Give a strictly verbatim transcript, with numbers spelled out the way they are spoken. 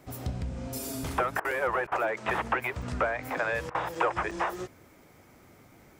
Don't create a red flag, just bring it back and then stop it.